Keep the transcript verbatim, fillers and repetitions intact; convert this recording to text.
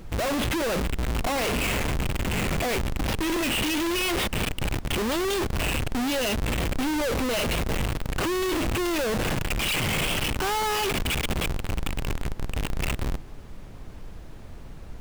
That was good. Alright. Alright. Speaking of shaking hands, Lily? Yeah, you look next. Clear the field. Alright.